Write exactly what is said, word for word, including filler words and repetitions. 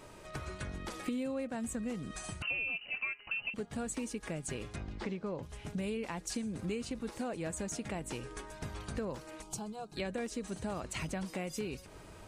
비오에이 방송은 부터 세 시까지 그리고 매일 아침 네 시부터 여섯 시까지 또 저녁 여덟 시부터 자정까지